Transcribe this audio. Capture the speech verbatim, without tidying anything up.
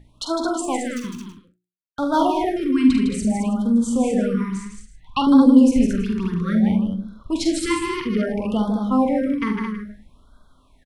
October seventeenth. A letter from Midwinter this morning from the slave owners, and from the newspaper people in London, which have set at work again harder than ever.